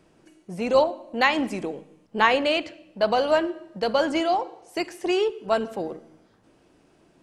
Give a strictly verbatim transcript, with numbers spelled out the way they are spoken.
zero nine zero nine eight one one zero zero six three one four.